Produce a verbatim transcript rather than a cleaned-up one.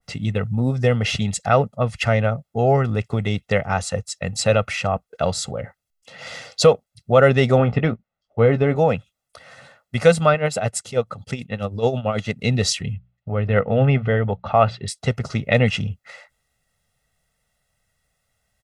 to either move their machines out of China or liquidate their assets and set up shop elsewhere. So what are they going to do? Where they're going? Because miners at scale compete in a low margin industry where their only variable cost is typically energy,